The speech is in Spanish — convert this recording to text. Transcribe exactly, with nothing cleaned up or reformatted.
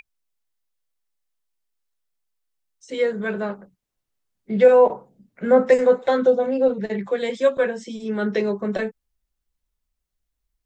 Sí, es verdad. Yo no tengo tantos amigos del colegio, pero sí mantengo contacto